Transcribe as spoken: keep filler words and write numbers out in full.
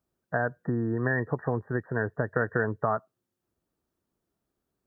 at the Marion Cultural and Civic Center as tech director and thought